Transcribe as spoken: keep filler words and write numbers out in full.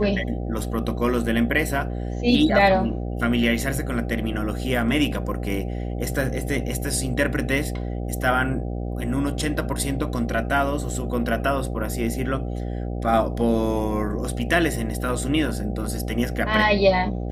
sí. los protocolos de la empresa sí, y claro. familiarizarse con la terminología médica, porque esta, este, estos intérpretes estaban en un ochenta por ciento contratados o subcontratados, por así decirlo, pa, por hospitales en Estados Unidos, entonces tenías que aprender. Ah, yeah.